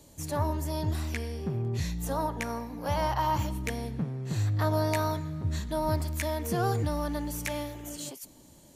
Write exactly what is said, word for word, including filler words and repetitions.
Storms in my head, don't know where I have been. I'm alone, no one to turn to, no one understands.